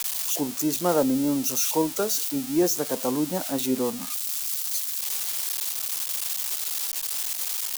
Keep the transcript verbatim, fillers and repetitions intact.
Cultisme de Minyons Escoltes i Guies de Catalunya a Girona.